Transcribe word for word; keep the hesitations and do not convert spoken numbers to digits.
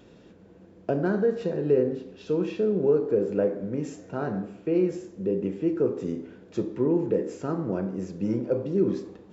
another challenge social workers like Miss Tan face the difficulty to prove that someone is being abused